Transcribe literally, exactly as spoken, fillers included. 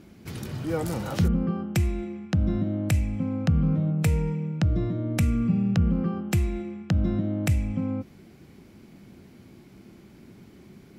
Yeah, I know. I should...